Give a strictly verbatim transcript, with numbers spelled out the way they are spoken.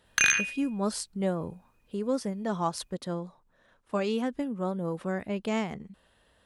If you must know, he was in the hospital, for he had been run over again.